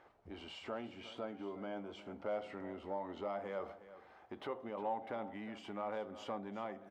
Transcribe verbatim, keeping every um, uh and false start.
is the strangest thing to a man that's been pastoring as long as I have. It took me a long time to get used to not having Sunday night.